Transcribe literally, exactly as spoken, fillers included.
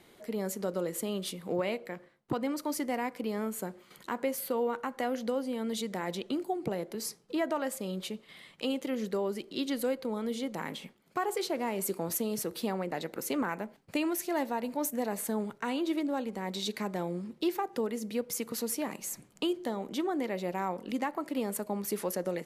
Criança e do adolescente, o ECA, podemos considerar a criança a pessoa até os doze anos de idade incompletos e adolescente entre os doze e dezoito anos de idade. Para se chegar a esse consenso, que é uma idade aproximada, temos que levar em consideração a individualidade de cada um e fatores biopsicossociais. Então, de maneira geral, lidar com a criança como se fosse adolescente